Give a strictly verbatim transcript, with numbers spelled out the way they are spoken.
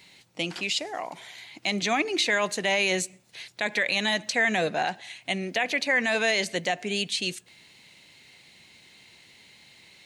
Thank you, Cheryl. And joining Cheryl today is Doctor Anna Terranova. And Doctor Terranova is the Deputy Chief